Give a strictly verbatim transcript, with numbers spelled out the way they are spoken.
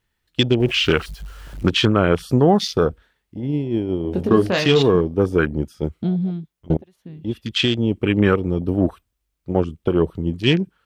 скидывать шерсть, начиная с носа и вдоль тела до задницы. Угу. И в течение примерно двух, может, трех недель